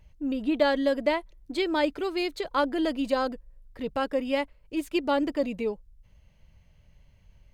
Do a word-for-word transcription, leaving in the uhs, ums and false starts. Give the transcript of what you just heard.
मिगी डर लगदा ऐ जे माइक्रोवेव च अग्ग लगी जाग। कृपा करियै इसगी बंद करी देओ।